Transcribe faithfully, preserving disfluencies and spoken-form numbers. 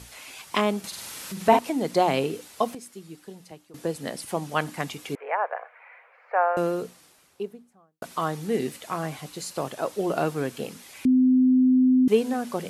And back in the day, obviously you couldn't take your business from one country to the other. So every time I moved, I had to start all over again. Then I got